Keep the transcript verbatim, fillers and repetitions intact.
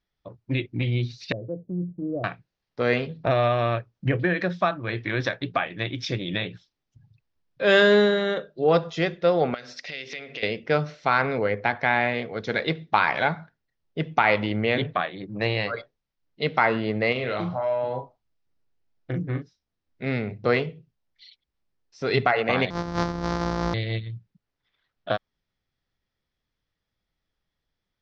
你你想个地区啊，对，呃，有没有一个范围，比如讲一百以内、一千以内？嗯，我觉得我们可以先给一个范围，大概我觉得一百了，一百里面，一百以内，对，一百以内，然一后嗯哼，嗯，对，是一百以内你。百，呃